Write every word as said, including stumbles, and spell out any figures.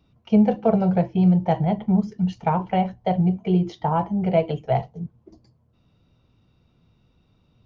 Kinderpornografie im Internet muss im Strafrecht der Mitgliedstaaten geregelt werden.